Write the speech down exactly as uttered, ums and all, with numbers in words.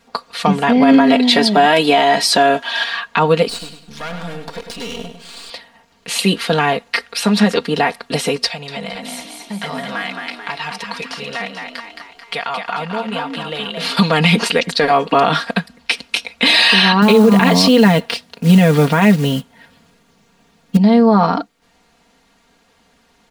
from like where my lectures were. Yeah, so I would literally run home quickly, sleep for like, sometimes it would be like, let's say twenty minutes, and then like I'd have to quickly like get up. I'll normally I'll be late for my next lecture, but wow. It would actually like, you know, revive me. You know what?